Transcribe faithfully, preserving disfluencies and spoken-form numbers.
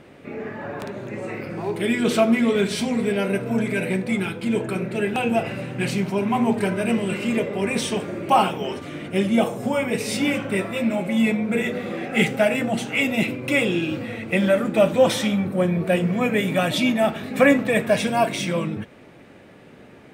Queridos amigos del sur de la República Argentina, aquí los Cantores del Alba, les informamos que andaremos de gira por esos pagos. El día jueves siete de noviembre estaremos en Esquel, en la ruta doscientos cincuenta y nueve y Gallina, frente a la estación Action.